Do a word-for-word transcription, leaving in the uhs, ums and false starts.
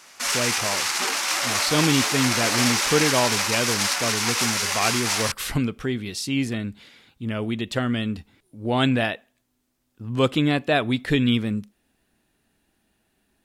play calls. You know, so many things that when we put it all together and started looking at the body of work from the previous season, you know, we determined, one, that looking at that, we couldn't even